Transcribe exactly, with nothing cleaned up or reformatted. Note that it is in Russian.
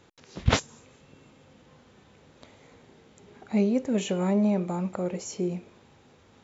аид выживание банка в россии